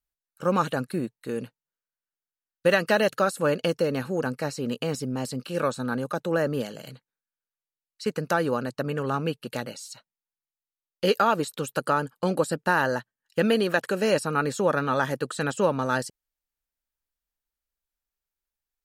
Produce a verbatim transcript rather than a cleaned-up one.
Romahdan kyykkyyn. Vedän kädet kasvojen eteen ja huudan käsiini ensimmäisen kirosanan, joka tulee mieleen. Sitten tajuan, että minulla on mikki kädessä. Ei aavistustakaan, onko se päällä, ja menivätkö V-sanani suorana lähetyksenä suomalaisiin.